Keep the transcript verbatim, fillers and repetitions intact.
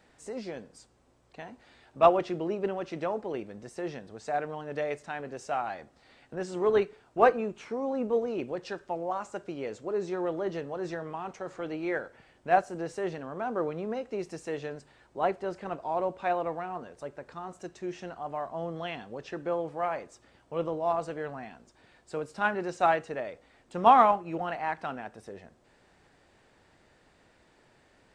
Decisions, okay? About what you believe in and what you don't believe in. Decisions. With Saturn ruling the day, it's time to decide. And this is really what you truly believe, what your philosophy is, what is your religion, what is your mantra for the year. That's the decision. And remember, when you make these decisions, life does kind of autopilot around it. It's like the Constitution of our own land. What's your Bill of Rights? What are the laws of your lands? So it's time to decide today. Tomorrow, you want to act on that decision.